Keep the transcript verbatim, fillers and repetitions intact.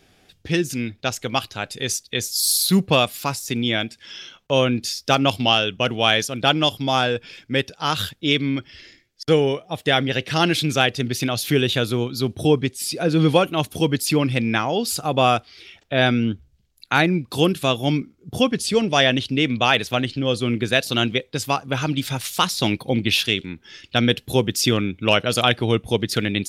Pilsen das gemacht hat, ist, ist super faszinierend. Und dann nochmal Budweiser und dann nochmal mit, ach, eben so auf der amerikanischen Seite ein bisschen ausführlicher, so, so Prohibition, also wir wollten auf Prohibition hinaus, aber ähm, ein Grund, warum, Prohibition war ja nicht nebenbei, das war nicht nur so ein Gesetz, sondern wir, das war, wir haben die Verfassung umgeschrieben, damit Prohibition läuft, also Alkoholprohibition in den